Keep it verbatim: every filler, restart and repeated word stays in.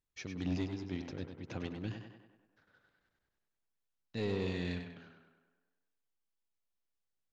Şu bildiğiniz bir vitamin, vitamin mi? Ee,